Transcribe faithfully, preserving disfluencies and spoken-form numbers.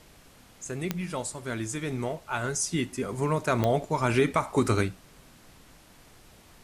Sa négligence envers les événements a ainsi été volontairement encouragée par Caudray.